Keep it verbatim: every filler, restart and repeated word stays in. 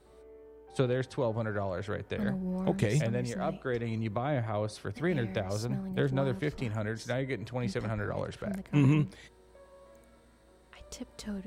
So there's twelve hundred dollars right there. Okay. And then you're upgrading and you buy a house for three hundred thousand dollars. There's another fifteen hundred dollars. So now you're getting twenty-seven hundred dollars back. Mm-hmm. I tiptoed